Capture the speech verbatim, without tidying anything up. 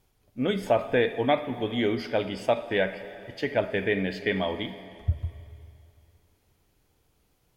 Noiz arte onartuko dio euskal gizarteak etxekalte den eskema hori?